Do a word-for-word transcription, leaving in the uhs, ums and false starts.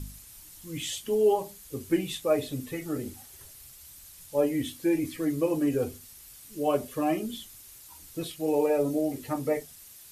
restore the B-space integrity. I use thirty-three millimeter wide frames. This will allow them all to come back